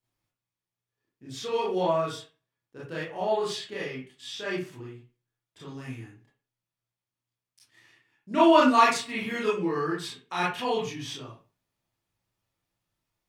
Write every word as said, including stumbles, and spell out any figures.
And so it was that they all escaped safely to land. No one likes to hear the words, "I told you so."